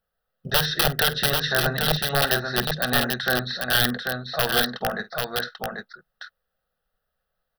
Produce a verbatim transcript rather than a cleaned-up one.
This interchange has an eastbound exit, an entrance, and a westbound exit.